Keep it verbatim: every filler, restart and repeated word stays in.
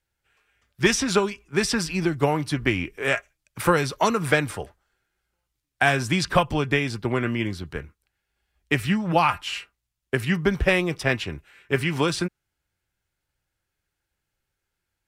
This is this is either going to be, for as uneventful as these couple of days at the winter meetings have been, if you watch, if you've been paying attention, if you've listened,